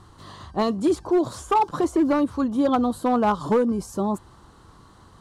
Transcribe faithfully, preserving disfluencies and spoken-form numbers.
Un discours sans précédent, il faut le dire, annonçant la renaissance